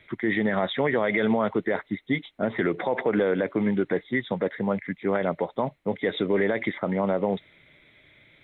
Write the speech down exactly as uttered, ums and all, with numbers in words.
toutes les générations. Il y aura également un côté artistique. Hein, c'est le propre de la, de la commune de Passy, son patrimoine culturel important. Donc il y a ce volet-là qui sera mis en avant aussi.